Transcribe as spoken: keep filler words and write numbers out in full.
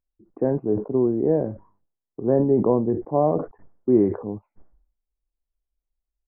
gently through the air, landing on the parked vehicles.